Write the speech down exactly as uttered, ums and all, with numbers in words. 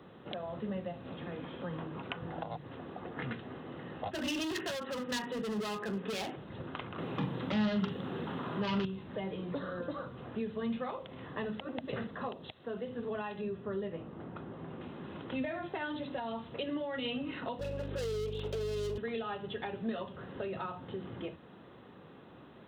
So I'll do my best to try to explain. So good evening, fellow Toastmasters, and welcome guests. As Nami said in her beautiful intro, I'm a food and fitness coach, so this is what I do for a living. If you've ever found yourself in the morning opening the fridge and realize that you're out of milk, so you opt to skip